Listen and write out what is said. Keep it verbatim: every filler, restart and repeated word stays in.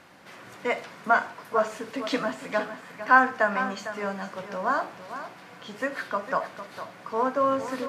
で、まあここはすっときますが、変わるために必要なことは気づくこと、行動する